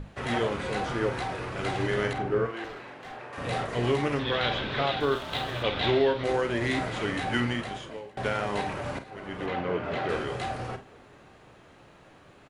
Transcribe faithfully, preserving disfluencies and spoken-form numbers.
Steel and Sol-Seal, as we mentioned earlier. Aluminum, brass, and copper absorb more of the heat, so you do need to slow down when you're doing those materials.